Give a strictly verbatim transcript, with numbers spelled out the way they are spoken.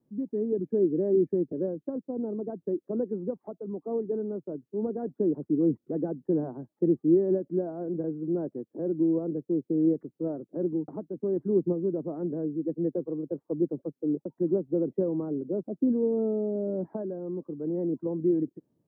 اديته هي بشوي زراري شوي كذا، صار انا ما قعدت شيء، خلاك الزقف حتى المقاول قال لنا صاد وما قعد شيء، حكيت له لا قعدت لها كريسيات، لا عندها زبنات تحرقوا وعندها شوي سيارات صغار تحرقوا، حتى شويه فلوس موجوده فعندها يجي ثلاثمية ألف متر صبيتهم فصل فصل القص زاد مشاو مع القص، حكيت له حاله مقربه يعني بلومبي